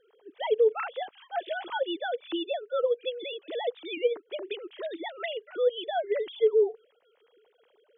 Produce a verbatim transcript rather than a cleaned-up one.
再度发射二十二号以上起降各路精灵前来支援，并并撤向没可疑的人事物。